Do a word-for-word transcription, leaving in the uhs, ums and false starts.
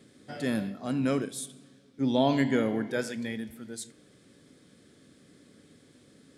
in unnoticed, who long ago were designated for this